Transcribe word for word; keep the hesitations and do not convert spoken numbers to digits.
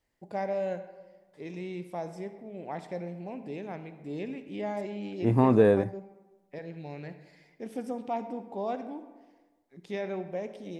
O cara, ele fazia com, acho que era o irmão dele, um amigo dele, e aí ele Irmão fez uma parte dele. do, era irmão, né? Ele fez uma parte do código, que era o back